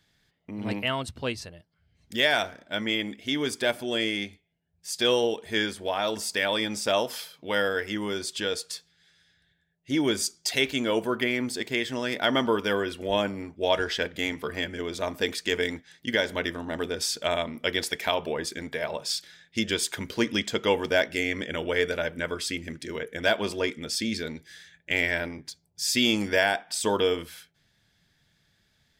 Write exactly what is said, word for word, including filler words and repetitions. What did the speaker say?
mm-hmm. like Allen's place in it. Yeah, I mean, he was definitely still his wild stallion self, where he was just, he was taking over games occasionally. I remember there was one watershed game for him. It was on Thanksgiving. You guys might even remember this, um, against the Cowboys in Dallas. He just completely took over that game in a way that I've never seen him do it. And that was late in the season. And seeing that sort of